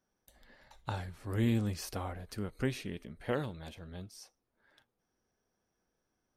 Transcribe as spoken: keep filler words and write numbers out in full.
I've really started to appreciate imperial measurements.